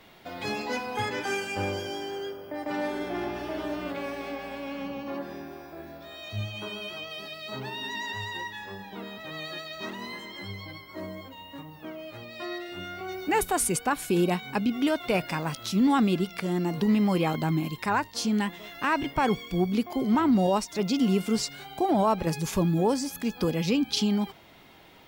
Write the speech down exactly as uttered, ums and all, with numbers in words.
Nesta sexta-feira, a Biblioteca Latino-Americana do Memorial da América Latina abre para o público uma mostra de livros com obras do famoso escritor argentino